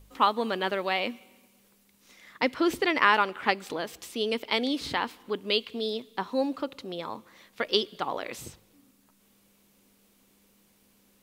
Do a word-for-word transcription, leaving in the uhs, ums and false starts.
problem another way. I posted an ad on Craigslist seeing if any chef would make me a home-cooked meal for eight dollars.